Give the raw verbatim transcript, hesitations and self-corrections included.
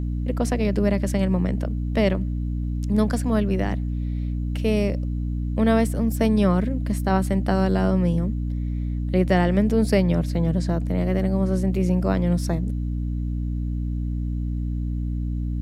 cualquier cosa que yo tuviera que hacer en el momento. Pero nunca se me va a olvidar que una vez un señor que estaba sentado al lado mío, literalmente un señor, señor, o sea, tenía que tener como sesenta y cinco años, no sé,